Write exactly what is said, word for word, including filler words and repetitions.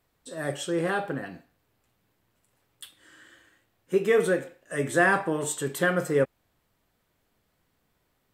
It's actually happening. He gives examples to Timothy